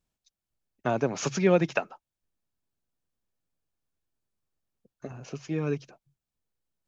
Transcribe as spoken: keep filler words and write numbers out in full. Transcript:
あ、でも卒業はできたんだ。あ、卒業はできた。